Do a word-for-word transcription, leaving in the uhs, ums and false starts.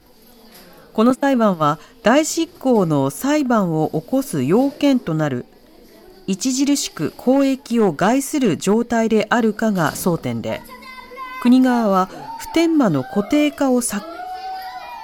この裁判は代執行の裁判を起こす要件となる著しく公益を害する状態であるかが争点で、国側は普天間の固定化を